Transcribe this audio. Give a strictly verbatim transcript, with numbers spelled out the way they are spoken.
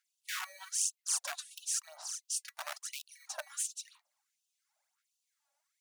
force, steadfastness, stability and tenacity.